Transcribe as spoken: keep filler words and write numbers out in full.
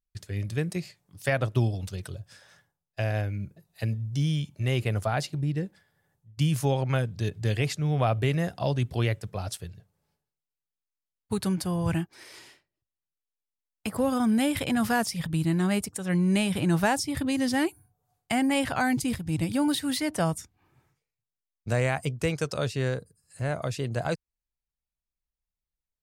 tweeëntwintig verder doorontwikkelen. Um, en die negen innovatiegebieden, die vormen de, de richtsnoer waarbinnen al die projecten plaatsvinden. Goed om te horen. Ik hoor al negen innovatiegebieden. Nou weet ik dat er negen innovatiegebieden zijn en negen R en T-gebieden. Jongens, hoe zit dat? Nou ja, ik denk dat als je, hè, als je in de uit